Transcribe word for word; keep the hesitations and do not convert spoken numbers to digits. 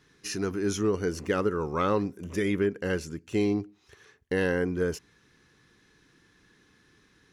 The nation of Israel has gathered around David as the king, and uh,